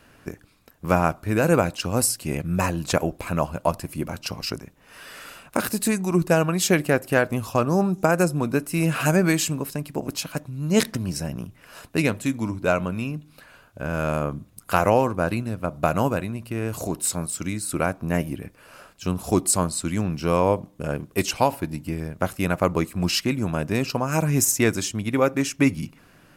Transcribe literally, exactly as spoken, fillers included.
و پدر بچه هاست که ملجأ و پناه عاطفی بچه ها شده. وقتی توی گروه درمانی شرکت کردین خانم، بعد از مدتی همه بهش میگفتن که بابا چقدر نق میزنی. بگم توی گروه درمانی قرار بر اینه و بنا بر اینه که خودسانسوری صورت نگیره، چون خودسانسوری اونجا اجحاف دیگه. وقتی یه نفر با یک مشکلی اومده، شما هر حسی ازش میگیری باید بهش بگی.